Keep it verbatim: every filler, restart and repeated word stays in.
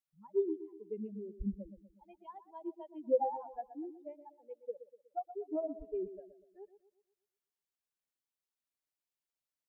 મારી જમીન ઓપન કરી અને ત્યાં જ મારી સાથે જોડાયા આપણા સુરત શહેરના collector doctor Dhaval Patel sir.